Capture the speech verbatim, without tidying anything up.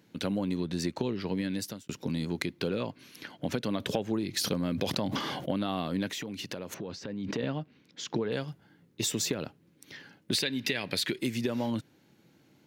notamment au niveau des écoles. Je reviens un instant sur ce qu'on a évoqué tout à l'heure. En fait, on a trois volets extrêmement importants. On a une action qui est à la fois sanitaire, scolaire et sociale. Le sanitaire, parce que évidemment,